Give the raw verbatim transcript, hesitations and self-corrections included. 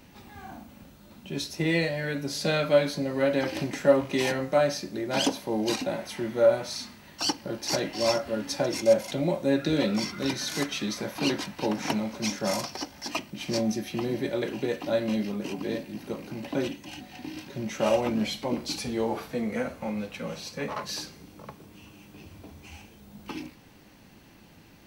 Just here, here are the servos and the radio control gear, and basically that's forward, that's reverse, rotate right, rotate left. And what they're doing, these switches, they're fully proportional control, which means if you move it a little bit, they move a little bit. You've got complete control in response to your finger on the joysticks.